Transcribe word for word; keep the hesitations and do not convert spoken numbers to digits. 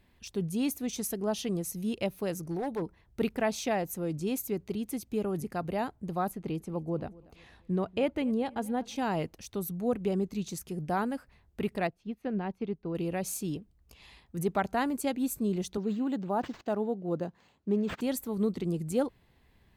что действующее соглашение с ви эф эс Global прекращает свое действие тридцать первого декабря две тысячи двадцать третьего года. Но это не означает, что сбор биометрических данных прекратится на территории России. В департаменте объяснили, что в июле две тысячи двадцать второго года Министерство внутренних дел